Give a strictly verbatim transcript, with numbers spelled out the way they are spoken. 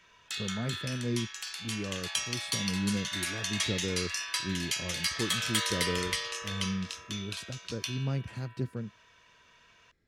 For my family, we are a close family unit. We love each other. We are important to each other. And we respect that we might have different